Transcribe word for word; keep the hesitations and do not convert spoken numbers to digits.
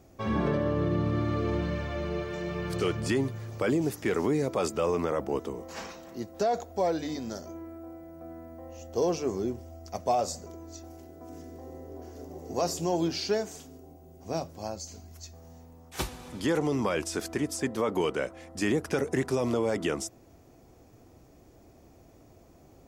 В тот день Полина впервые опоздала на работу. Итак, Полина, что же вы опаздываете? У вас новый шеф, вы опаздываете. Герман Мальцев, тридцать два года, директор рекламного агентства.